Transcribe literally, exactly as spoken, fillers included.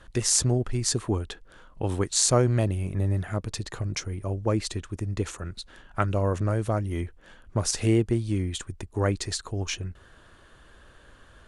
This small piece of wood, of which so many in an inhabited country are wasted with indifference and are of no value, must here be used with the greatest caution.